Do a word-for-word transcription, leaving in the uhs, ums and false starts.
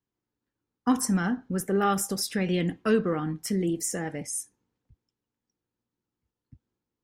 "Otama" was the last Australian "Oberon" to leave service.